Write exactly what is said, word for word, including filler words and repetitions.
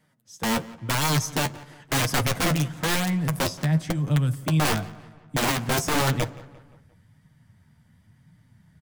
Step by step. Uh, so if you come behind the statue of Athena, you will visit